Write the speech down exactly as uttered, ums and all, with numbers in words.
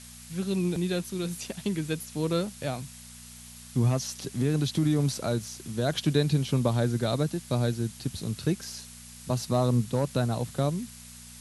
führen nie dazu, dass sie eingesetzt wurde. Ja. Du hast während des Studiums als Werkstudentin schon bei Heise gearbeitet, bei Heise Tipps und Tricks. Was waren dort deine Aufgaben?